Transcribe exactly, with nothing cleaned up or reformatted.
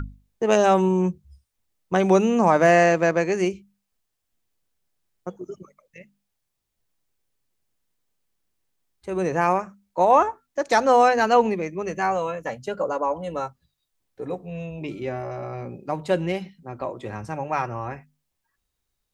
Thế bây giờ um, mày muốn hỏi về về về cái gì? Tao tự dưng hỏi cậu thế. Chơi môn thể thao á? Có, chắc chắn rồi, đàn ông thì phải môn thể thao rồi. Rảnh trước cậu đá bóng nhưng mà từ lúc bị ờ, đau chân ấy là cậu chuyển hẳn sang bóng bàn rồi.